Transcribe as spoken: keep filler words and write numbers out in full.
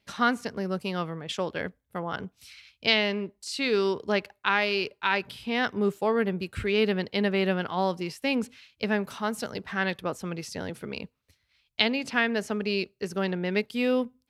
constantly looking over my shoulder, for one. And two, like I, I can't move forward and be creative and innovative and all of these things if I'm constantly panicked about somebody stealing from me. Anytime that somebody is going to mimic you,